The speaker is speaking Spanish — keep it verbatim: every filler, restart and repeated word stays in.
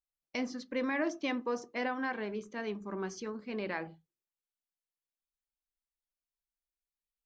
En sus primeros tiempos era una revista de información general.